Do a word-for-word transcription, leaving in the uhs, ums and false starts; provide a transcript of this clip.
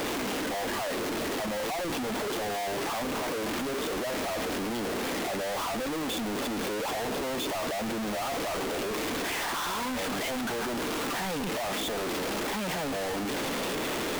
あのある日のそのカウンターでニュースをやった時にあの花の虫について放送した番組があったんです。ああ、そうですか。はい。あ、そうですね。はいはい。